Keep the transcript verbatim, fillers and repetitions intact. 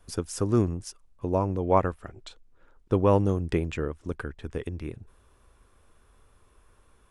of saloons along the waterfront, the well-known danger of liquor to the Indian.